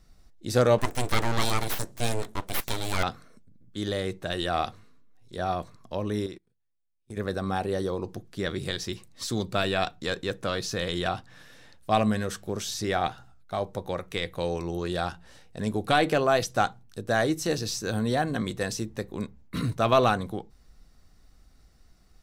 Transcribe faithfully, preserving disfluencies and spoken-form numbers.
Iso Robotin kadulla järjestettiin opiskelijabileitä ja, ja oli hirveitä määriä joulupukkia vihelsi suuntaan ja, ja, ja toiseen ja valmennuskurssia kauppakorkeakouluun ja, ja niin kuin kaikenlaista. Ja tämä itse asiassa on jännä, miten sitten kun tavallaan niin kuin